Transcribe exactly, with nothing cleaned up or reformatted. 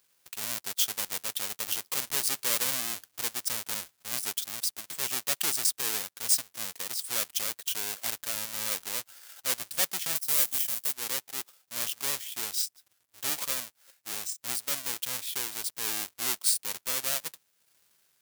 No to trzeba dodać, ale także kompozytorem i producentem muzycznym. Współtworzył takie zespoły jak Classic Drinkers, Flapjack czy Arca Noego. Od dwa tysiące dziesiątego roku nasz gość jest duchem, jest niezbędną częścią zespołu Lux Torpeda.